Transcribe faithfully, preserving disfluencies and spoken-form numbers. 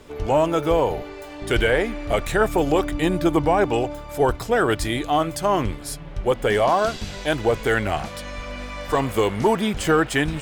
long ago. Today, a careful look into the Bible for clarity on tongues, what they are and what they're not. From the Moody Church in